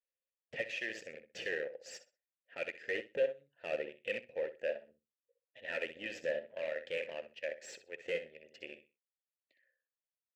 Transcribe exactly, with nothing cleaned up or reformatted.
textures and materials, how to create them, how to import them, and how to use them on our game objects within Unity.